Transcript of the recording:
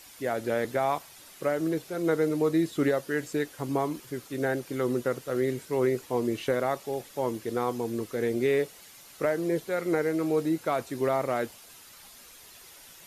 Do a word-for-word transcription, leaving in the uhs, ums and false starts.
किया जाएगा। Prime minister Narendra Modi Suryapet से खम्मम उनसठ किलोमीटर तवील फ्लोरिंग कौमी शहरा को कौम के नाम ममनू करेंगे। प्राइम मिनिस्टर नरेंद्र मोदी काचीगुड़ा राज